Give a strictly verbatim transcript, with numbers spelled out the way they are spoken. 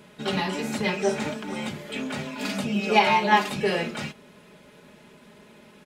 You know, just simple. Yeah, that's good.